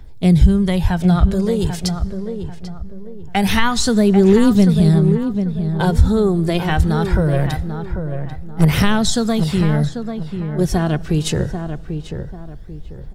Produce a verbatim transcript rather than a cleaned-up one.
in whom they have not believed. And how shall they believe in him of whom they have not heard? And how shall they hear without a preacher?